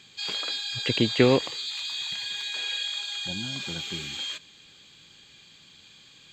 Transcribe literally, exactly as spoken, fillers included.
cek hijau.